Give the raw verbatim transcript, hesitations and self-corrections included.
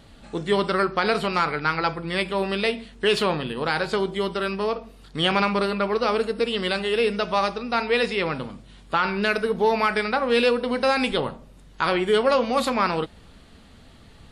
உத்தியோகத்தர்கள் பலர் சொன்னார்கள். நாங்கள் அப்படி நினைக்கவும் இல்லை, பேசவும் இல்லை. ஒரு அரச உத்தியோகத்தர் என்பவர் நியமனம் பெறுகின்ற பொழுது அவருக்கு தெரியும் இலங்கையிலே எந்த பாகத்திலும் தான் வேலை செய்ய வேண்டும். தான் இந்த இடத்துக்கு போக மாட்டேன் என்றால் வேலையை விட்டு விட்டு தான் நிற்க வேண்டும். ஆக இது எவ்வளவு மோசமான ஒரு